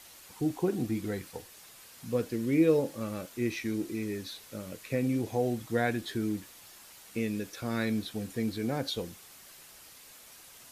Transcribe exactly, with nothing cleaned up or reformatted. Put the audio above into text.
who couldn't be grateful? But the real uh, issue is, uh, can you hold gratitude in the times when things are not so